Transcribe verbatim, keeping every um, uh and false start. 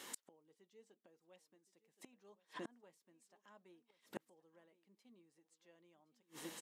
Four liturgies at both Westminster Cathedral and Westminster Abbey before the relic continues its journey on to